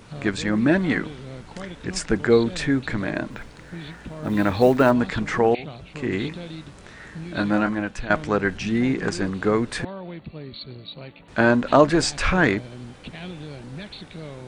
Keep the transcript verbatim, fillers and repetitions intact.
gives you a menu. It's the go to command. I'm going to hold down the control key, and then I'm going to tap letter G as in go to, and I'll just type